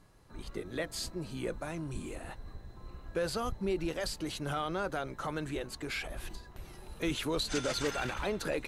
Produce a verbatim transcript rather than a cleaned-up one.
Ich den letzten hier bei mir. Besorg mir die restlichen Hörner, dann kommen wir ins Geschäft. Ich wusste, das wird eine einträgliche